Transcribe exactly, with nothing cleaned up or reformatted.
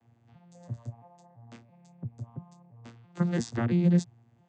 From this study it is